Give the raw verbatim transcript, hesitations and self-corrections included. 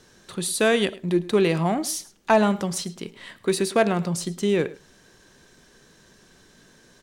Notre seuil de tolérance à l'intensité, que ce soit de l'intensité